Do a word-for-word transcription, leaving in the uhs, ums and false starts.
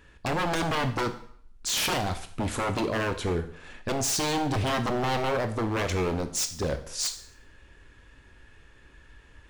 I remembered the shaft before the altar, and seemed to hear the murmur of the rudder in its depths.